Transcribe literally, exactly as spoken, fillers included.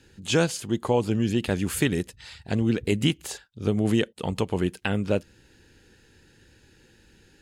just record the music as you feel it, and we'll edit the movie on top of it. And that